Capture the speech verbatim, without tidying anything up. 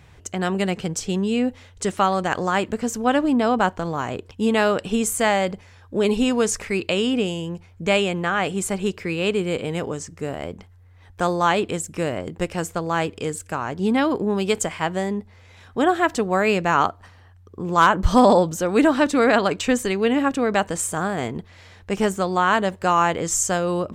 And I'm going to continue to follow that light, because what do we know about the light? You know, he said when he was creating day and night, he said he created it and it was good. The light is good because the light is God. You know, when we get to heaven, we don't have to worry about light bulbs, or we don't have to worry about electricity. We don't have to worry about the sun, because the light of God is so